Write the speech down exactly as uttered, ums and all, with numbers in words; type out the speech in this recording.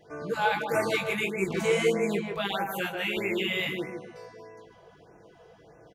Ну а кто не крикнет, те не пацаны.